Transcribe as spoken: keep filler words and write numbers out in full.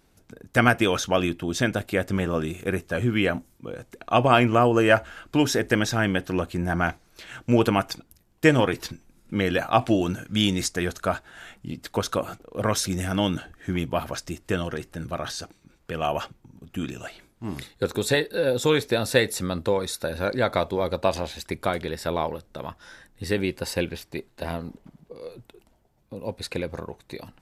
Tämä teos valitui sen takia, että meillä oli erittäin hyviä avainlauleja, plus että me saimme tullakin nämä muutamat tenorit meille apuun Viinistä, jotka, koska Rossinihan on hyvin vahvasti tenoritten varassa pelaava tyylilaji. Hmm. Jotkut se, solisti on seitsemäntoista ja se jakautuu aika tasaisesti kaikille se laulettava, niin se viittasi selvästi tähän opiskelijaproduktioon.